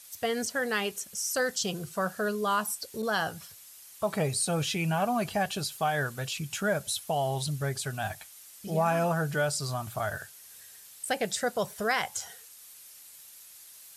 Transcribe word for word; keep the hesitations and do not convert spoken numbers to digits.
spends her nights searching for her lost love. Okay, so she not only catches fire, but she trips, falls, and breaks her neck yeah. while her dress is on fire. It's like a triple threat.